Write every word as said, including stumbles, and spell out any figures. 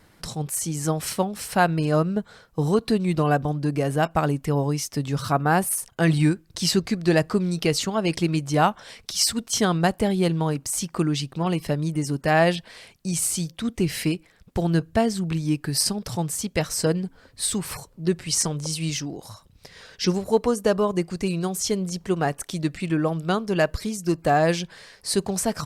trente-six enfants, femmes et hommes retenus dans la bande de Gaza par les terroristes du Hamas, un lieu qui s'occupe de la communication avec les médias, qui soutient matériellement et psychologiquement les familles des otages. Ici, tout est fait pour ne pas oublier que cent trente-six personnes souffrent depuis cent dix-huit jours. Je vous propose d'abord d'écouter une ancienne diplomate qui, depuis le lendemain de la prise d'otages, se consacre